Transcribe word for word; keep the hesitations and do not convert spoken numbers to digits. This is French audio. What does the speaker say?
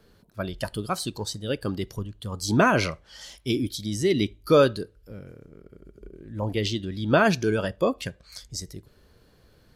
Enfin, les cartographes se considéraient comme des producteurs d'images et utilisaient les codes euh, langagiers de l'image de leur époque. Ils étaient